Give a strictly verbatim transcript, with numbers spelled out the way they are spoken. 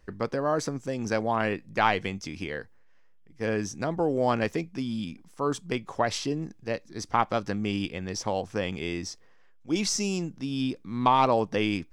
but there are some things I want to dive into here. Because number one, I think the first big question that has popped up to me in this whole thing is, we've seen the model they